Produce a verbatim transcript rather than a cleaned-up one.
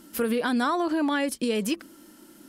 Цифрові аналоги мають і Едік,